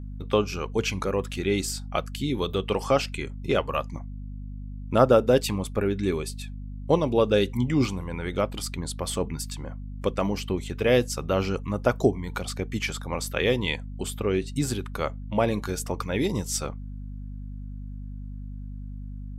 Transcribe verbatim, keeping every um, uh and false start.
Тот же очень короткий рейс от Киева до Трухашки и обратно. Надо отдать ему справедливость. Он обладает недюжинными навигаторскими способностями, потому что ухитряется даже на таком микроскопическом расстоянии устроить изредка маленькое столкновеннице